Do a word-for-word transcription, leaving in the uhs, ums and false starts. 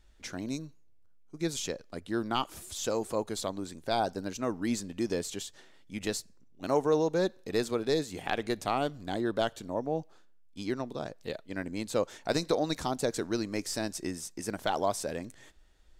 training, who gives a shit? Like, you're not f- so focused on losing fat, then there's no reason to do this. Just you just went over a little bit. It is what it is. You had a good time. Now you're back to normal. Eat your normal diet. Yeah. You know what I mean? So I think the only context that really makes sense is is in a fat loss setting.